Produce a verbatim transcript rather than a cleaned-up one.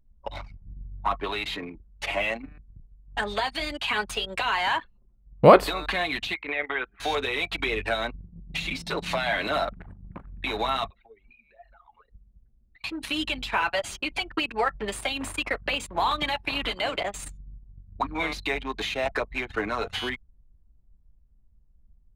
Population ten? eleven counting Gaia. What? Don't count your chicken embers before they're incubated, hon. She's still firing up. Be a while before you eat that omelet. I'm vegan, Travis. You'd think we'd worked in the same secret base long enough for you to notice. We weren't scheduled to shack up here for another three